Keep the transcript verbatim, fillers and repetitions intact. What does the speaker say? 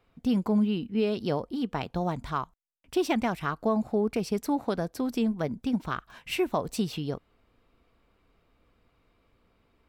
订公寓约有一百多万套。这项调查关乎这些租户的租金稳定法是否继续有